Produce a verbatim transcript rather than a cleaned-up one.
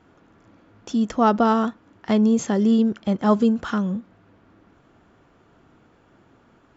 Tee Tua Ba Aini Salim and Alvin Pang